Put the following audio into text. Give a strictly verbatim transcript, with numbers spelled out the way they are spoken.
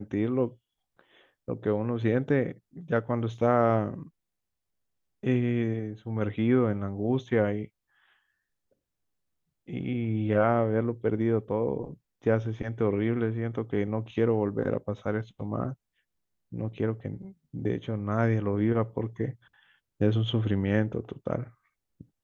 sentir lo, lo que uno siente ya cuando está eh, sumergido en la angustia y, y ya haberlo perdido todo, ya se siente horrible. Siento que no quiero volver a pasar esto más. No quiero que, de hecho, nadie lo viva porque es un sufrimiento total.